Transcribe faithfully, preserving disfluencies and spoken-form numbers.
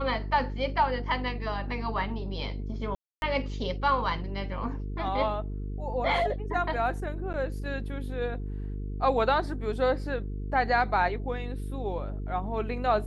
呢，倒直接倒在他那个那个碗里面，就是我那个铁饭碗的那种。啊，我我印象比较深刻的是，就是，呃，我当时比如说是大家把一荤一素，然后拎到自